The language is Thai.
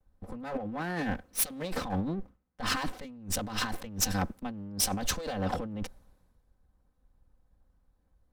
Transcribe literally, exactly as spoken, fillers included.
คุณมาบอกว่า summary ของ the hard things about hard things ครับมันสามารถช่วยหลายๆคนใน